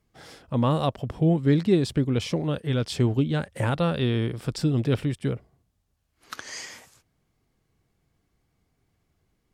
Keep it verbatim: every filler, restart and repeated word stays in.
Og meget apropos, hvilke spekulationer eller teorier er der øh, for tiden om det her flystyrt?